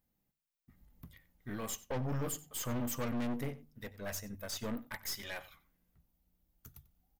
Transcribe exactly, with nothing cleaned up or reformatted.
Los óvulos son usualmente de placentación axilar.